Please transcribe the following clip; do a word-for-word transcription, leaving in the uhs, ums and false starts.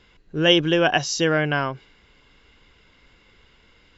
Lay blue at S zero now.